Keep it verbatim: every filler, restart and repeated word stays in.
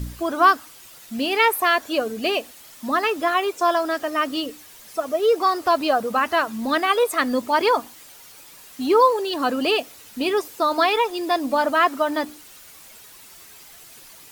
पूर्वक मेरा साथीहरूले मलाई गाडी चलाउनका लागि सबै गन्तव्यहरूबाट मनाली छान्नु पर्यो? यो उनीहरूले मेरो समय र इन्धन बर्बाद गर्न